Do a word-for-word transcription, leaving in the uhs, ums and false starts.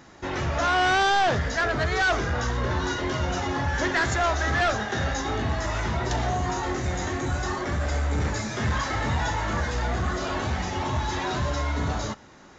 Cuidado, Daniel! Muita ação, meu!